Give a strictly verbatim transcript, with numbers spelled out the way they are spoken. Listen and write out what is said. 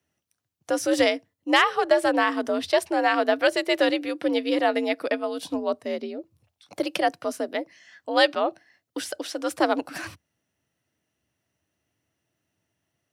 To sú, že náhoda za náhodou, šťastná náhoda. Proste tieto ryby úplne vyhrali nejakú evolučnú lotériu. Trikrát po sebe, lebo už sa, už sa dostávam ku...